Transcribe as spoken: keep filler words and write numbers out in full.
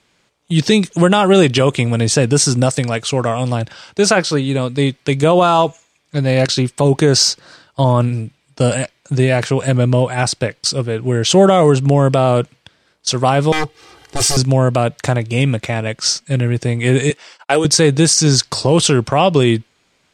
you think we're not really joking when they say this is nothing like Sword Art Online. This actually, you know, they, they go out and they actually focus on the the actual M M O aspects of it, where Sword Art was more about survival. This is more about kind of game mechanics and everything. It, it, I would say this is closer probably